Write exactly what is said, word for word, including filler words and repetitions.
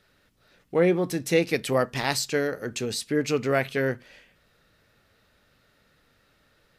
We're able to take it to our pastor or to a spiritual director.